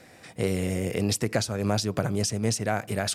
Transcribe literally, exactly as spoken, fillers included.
Eh, en este caso, además, yo para mí ese mes era, era